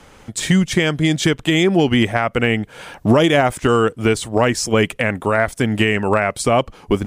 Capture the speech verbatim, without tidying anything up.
Two championship game will be happening right after this Rice Lake and Grafton game wraps up, with